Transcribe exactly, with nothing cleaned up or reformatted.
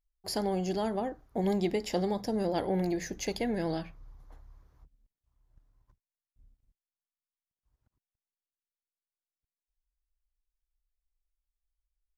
doksan oyuncular var. Onun gibi çalım atamıyorlar. Onun gibi şut çekemiyorlar.